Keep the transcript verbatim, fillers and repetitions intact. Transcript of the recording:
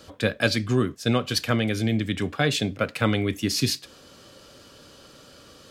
as a group. So not just coming as an individual patient, but coming with the assist.